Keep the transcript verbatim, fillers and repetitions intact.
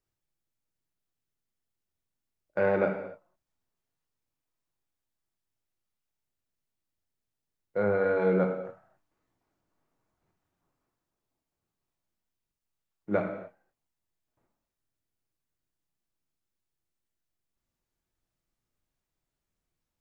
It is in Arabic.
آه لا. آه لا. لا.